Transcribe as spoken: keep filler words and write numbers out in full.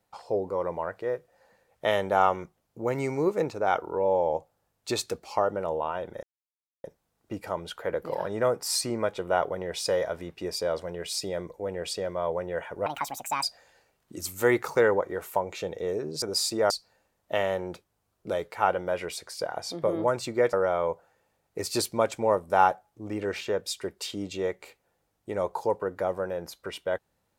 whole go-to-market. And um, when you move into that role, just department alignment becomes critical. Yeah. And you don't see much of that when you're, say, a V P of sales, when you're C M, when you're C M O, when you're running customer success. It's very clear what your function is, the C R O, and like how to measure success. Mm-hmm. But once you get to C R O, it's just much more of that leadership, strategic, you know, corporate governance perspective.